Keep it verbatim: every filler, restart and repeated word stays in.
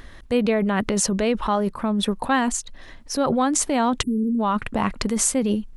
They dared not disobey Polychrome's request, so at once they all turned and walked back to the city.